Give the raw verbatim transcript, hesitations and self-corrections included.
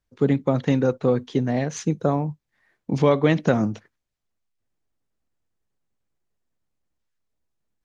Por enquanto ainda estou aqui nessa, então vou aguentando.